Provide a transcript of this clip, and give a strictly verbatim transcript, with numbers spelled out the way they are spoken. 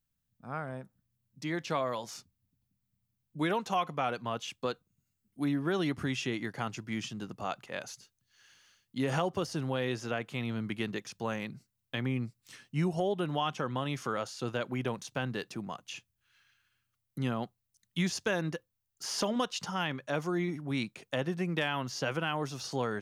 All right. Dear Charles, we don't talk about it much, but we really appreciate your contribution to the podcast. You help us in ways that I can't even begin to explain. I mean, you hold and watch our money for us so that we don't spend it too much. You know, you spend so much time every week editing down seven hours of slurs